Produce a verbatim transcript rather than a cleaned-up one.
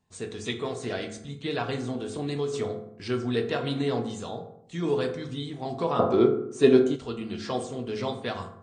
Cette séquence et a expliqué la raison de son émotion. Je voulais terminer en disant « Tu aurais pu vivre encore un peu », c'est le titre d'une chanson de Jean Ferrat.